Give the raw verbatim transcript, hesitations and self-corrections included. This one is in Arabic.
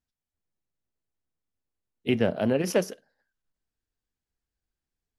ايه ده؟ انا لسه س...